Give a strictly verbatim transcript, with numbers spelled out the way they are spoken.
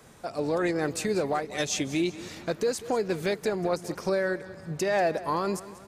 alerting them to the white S U V. At this point, the victim was declared dead on